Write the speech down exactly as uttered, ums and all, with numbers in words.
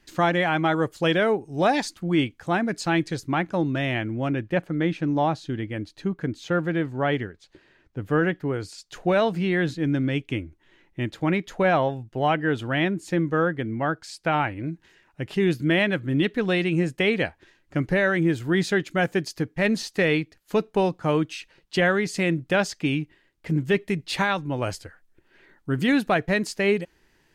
Friday, I'm Ira Flato. Last week, climate scientist Michael Mann won a defamation lawsuit against two conservative writers. The verdict was twelve years in the making. In twenty twelve, bloggers Rand Simberg and Mark Steyn accused Mann of manipulating his data, comparing his research methods to Penn State football coach Jerry Sandusky, convicted child molester. Reviews by Penn State